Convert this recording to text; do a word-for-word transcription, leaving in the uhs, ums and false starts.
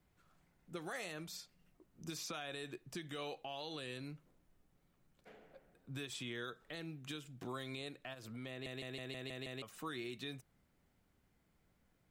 the Rams decided to go all in this year and just bring in as many, many, many, many free agents